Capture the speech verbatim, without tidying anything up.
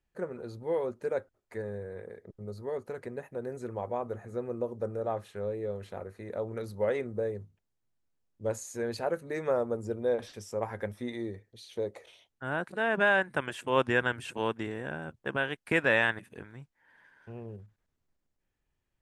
فكرة من اسبوع قلت لك آه، من اسبوع قلت لك ان احنا ننزل مع بعض الحزام الاخضر نلعب شوية ومش عارف ايه، او من اسبوعين باين. بس مش عارف ليه ما منزلناش الصراحة، كان في ايه مش فاكر. هتلاقي بقى انت مش فاضي انا مش فاضي، هي بتبقى غير كده يعني، فاهمني؟ مم.